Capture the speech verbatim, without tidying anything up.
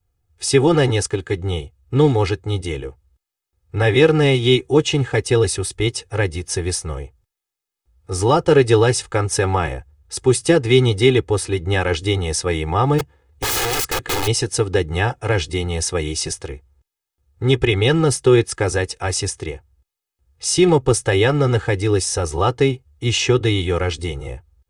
Всего на несколько дней, ну, может, неделю. Наверное, ей очень хотелось успеть родиться весной. Злата родилась в конце мая, спустя две недели после дня рождения своей мамы и несколько месяцев до дня рождения своей сестры. Непременно стоит сказать о сестре. Сима постоянно находилась со Златой еще до ее рождения.